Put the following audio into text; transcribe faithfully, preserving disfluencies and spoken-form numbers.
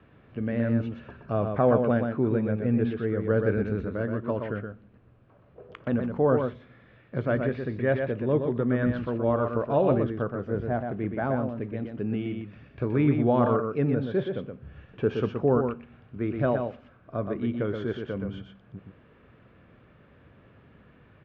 demands of power plant cooling, of industry, of residences, of agriculture. And of course, as I just suggested, local demands for water for all of these purposes have to be balanced against the need to leave water in the system to support the health of the ecosystems